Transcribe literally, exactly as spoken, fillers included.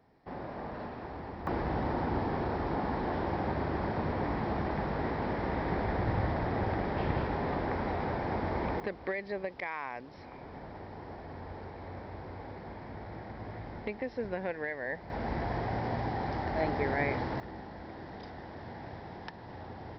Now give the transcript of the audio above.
The Bridge of the Gods. I think this is the Hood River. I think you're right.